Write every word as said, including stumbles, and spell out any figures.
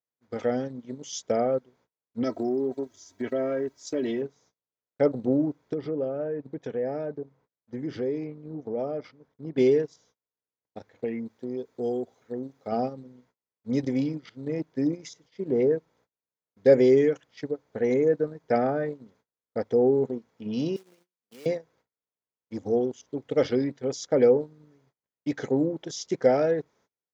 Бараньему стаду на гору взбирается лес, как будто желает быть рядом движению влажных небес. Покрытые охрою камни, недвижные тысячи лет, доверчиво преданы тайне, которой имени нет. И воздух дрожит раскаленный, и круто стекает